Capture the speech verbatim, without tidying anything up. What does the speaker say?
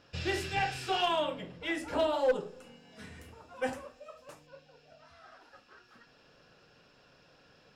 This next song is called...